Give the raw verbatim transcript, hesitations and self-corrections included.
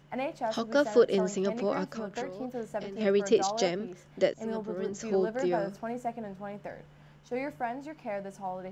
Hawker food in Singapore are cultural and heritage gem that Singaporeans hold dear. Show your friends your care this holiday.